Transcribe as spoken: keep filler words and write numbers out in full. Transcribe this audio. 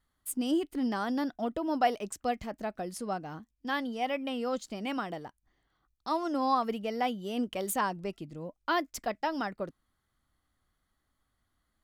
ಸ್ನೇಹಿತ್ರನ್ನ ನನ್ automobile expert ಹತ್ರ ಕಳ್ಸುವಾಗ ನಾನ್ ಎರಡ್ನೇ ಯೋಚ್ನೆನೇ ಮಾಡಲ್ಲ. ಅವ್ನು ಅವ್ರಿಗೆಲ್ಲ ಏನ್ ಕೆಲ್ಸ ಆಗ್ಬೇಕಿದ್ರೂ ಅಚ್ಚ್‌ಕಟ್ಟಾಗ್ ಮಾಡ್ಕೊಡ್ತಾನೆ.